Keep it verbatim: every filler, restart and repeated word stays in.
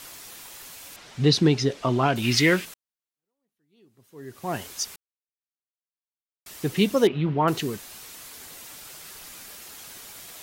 This makes it a lot easier, not only for you, but for your clients. The people that you want to